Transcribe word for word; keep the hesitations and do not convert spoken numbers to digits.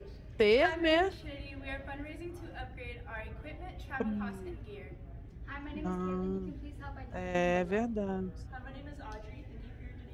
Hi, my name is Trinity. We are fundraising to upgrade our equipment, travel costs, and gear. Hi, my name is Kaylee. You can please help by É verdade. Hi, my name is Audrey.